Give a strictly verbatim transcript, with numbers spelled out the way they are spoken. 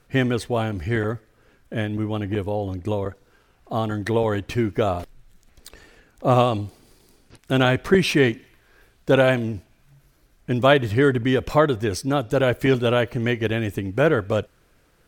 Him is why I'm here, and we want to give all and glory, honor and glory to God. Um, and I appreciate that I'm invited here to be a part of this. Not that I feel that I can make it anything better, but